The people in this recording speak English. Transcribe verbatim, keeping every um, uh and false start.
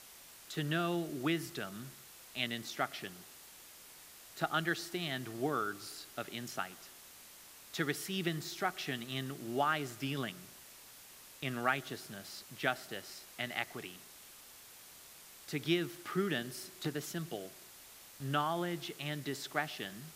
to know wisdom and instruction, to understand words of insight, to receive instruction in wise dealing, in righteousness, justice, and equity, to give prudence to the simple, knowledge and discretion